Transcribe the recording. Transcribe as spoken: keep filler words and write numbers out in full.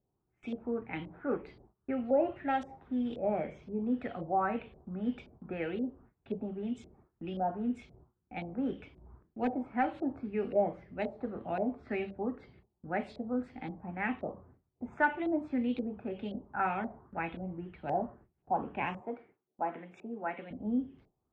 seafood, and fruits. Your weight loss key is you need to avoid meat, dairy, kidney beans, lima beans, and wheat. What is helpful to you is vegetable oil, soya foods, vegetables, and pineapple. The supplements you need to be taking are vitamin B twelve, folic acid, vitamin C, vitamin E,